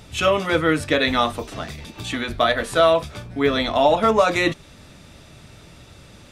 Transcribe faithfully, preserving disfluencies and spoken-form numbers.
Joan Rivers getting off a plane. She was by herself, wheeling all her luggage.